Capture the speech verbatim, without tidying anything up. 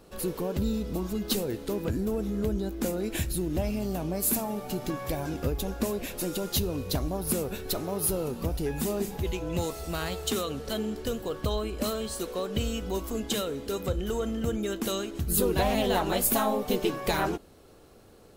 Dù có đi bốn phương trời tôi vẫn luôn luôn nhớ tới. Dù nay hay là mai sau thì tình cảm ở trong tôi dành cho trường chẳng bao giờ, chẳng bao giờ có thể vơi. Quyết định một mái trường thân thương của tôi ơi. Dù có đi bốn phương trời tôi vẫn luôn luôn nhớ tới. Dù nay hay là mai sau thì tình cảm